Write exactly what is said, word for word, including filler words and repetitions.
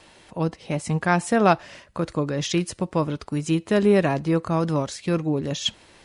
od Hesenkasela, kod koga je Šic po povratku iz Italije radio kao dvorski orguljaš.